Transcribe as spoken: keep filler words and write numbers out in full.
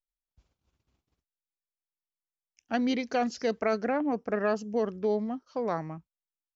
американская программа про разбор дома хлама